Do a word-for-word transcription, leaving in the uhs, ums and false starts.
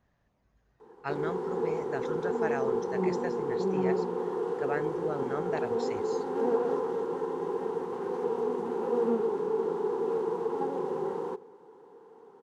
El nom prové dels onze faraons d'aquestes dinasties que van dur el nom de Ramsès.